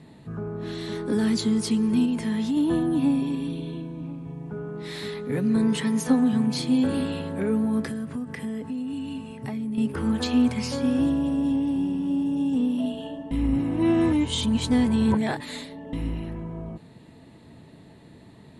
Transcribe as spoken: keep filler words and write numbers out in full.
来致敬你的阴影，人们传颂勇气，而我可不可以爱你孤寂的心？星星的你俩。